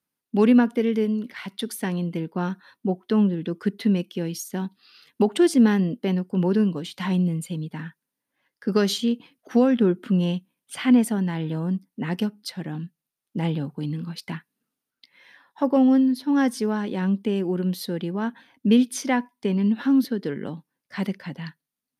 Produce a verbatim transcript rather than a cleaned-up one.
모리막대를 든 가축 상인들과 목동들도 그 틈에 끼어 있어 목초지만 빼놓고 모든 것이 다 있는 셈이다. 그것이 구월 돌풍에 산에서 날려온 낙엽처럼 날려오고 있는 것이다. 허공은 송아지와 양떼의 울음소리와 밀치락대는 황소들로 가득하다.